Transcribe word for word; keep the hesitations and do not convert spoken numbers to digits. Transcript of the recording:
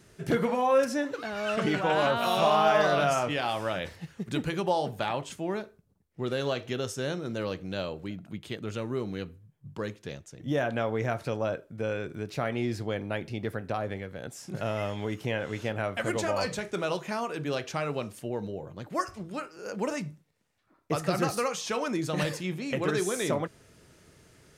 Pickleball isn't? Oh, People wow. are fired up. Yeah, right. Did Pickleball vouch for it? Were they like, get us in? And they're like, no, we we can't. There's no room. We have break dancing. Yeah, no, we have to let the the Chinese win nineteen different diving events. Um, we can't we can't have every pickleball. Time I check the medal count, it'd be like China won four more. I'm like, what what what are they? I'm not, they're not showing these on my T V. What are they winning? So many